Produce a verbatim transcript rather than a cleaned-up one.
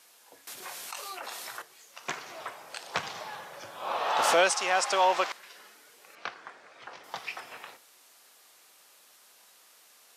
The first he has to overcome.